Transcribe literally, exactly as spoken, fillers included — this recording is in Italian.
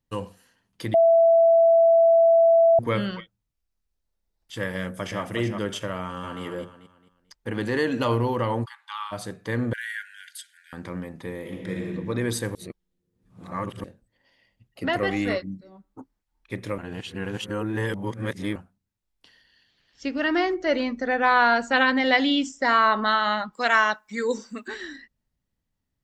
che comunque Mm. cioè, faceva freddo e c'era neve. Per vedere l'aurora comunque da settembre a marzo fondamentalmente il periodo. Poi deve essere così, tra l'altro, che Beh, trovi perfetto. che trovi le stelle, boh, come si- Sicuramente rientrerà, sarà nella lista, ma ancora più